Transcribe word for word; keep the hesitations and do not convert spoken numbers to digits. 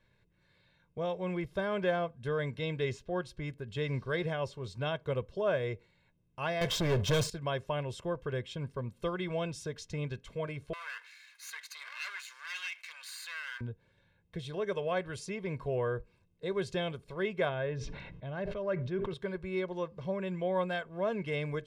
Well, when we found out during Game Day Sports Beat that Jaden Greathouse was not going to play, I actually adjusted my final score prediction from thirty-one sixteen to twenty-four sixteen. I was really concerned because you look at the wide receiving core, it was down to three guys, and I felt like Duke was going to be able to hone in more on that run game, which